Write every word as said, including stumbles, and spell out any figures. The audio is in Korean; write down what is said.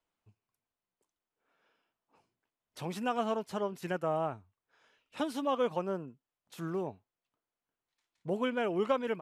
정신 나간 사람처럼 지내다 현수막을 거는 줄로 목을 맬 올가미를